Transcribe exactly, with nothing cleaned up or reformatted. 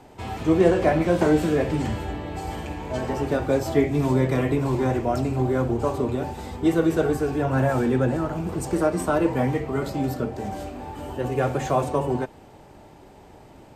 जो भी other chemical services रहती हैं, जैसे कि आपका स्ट्रेटनिंग हो गया, केराटिन हो गया, रिबॉन्डिंग हो गया, बोटॉक्स हो गया, ये सभी सर्विसेज भी हमारे यहाँ अवेलेबल हैं। और हम इसके साथ ही सारे ब्रांडेड प्रोडक्ट्स यूज़ करते हैं, जैसे कि आपका शॉस्कॉफ हो गया,